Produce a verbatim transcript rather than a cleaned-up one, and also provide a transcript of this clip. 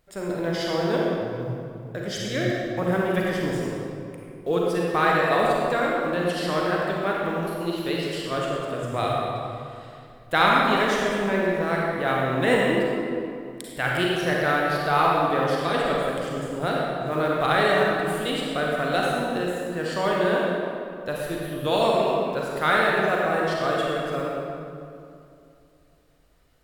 in der Scheune äh, gespielt und haben die weggeschmissen. Und sind beide rausgegangen und dann die Scheune hat gebrannt und wussten nicht, welches Streichholz das war. Da haben die Rechtsprechung dann gesagt, ja Moment, da geht es ja gar nicht darum, wer das Streichholz weggeschmissen hat, sondern beide haben die Pflicht beim Verlassen des, der Scheune dafür zu sorgen, dass keiner dieser beiden Streichhölzer